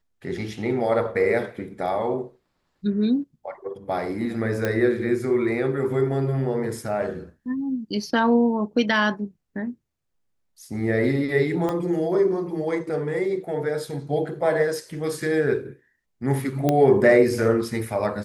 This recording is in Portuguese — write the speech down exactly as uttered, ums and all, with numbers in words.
que a gente nem mora perto e tal, Uhum. mora em outro país, mas aí às vezes eu lembro, eu vou e mando uma mensagem. Ah, isso é o cuidado, né? Sim, aí, aí manda um oi, manda um oi também, conversa um pouco e parece que você não ficou dez anos sem falar com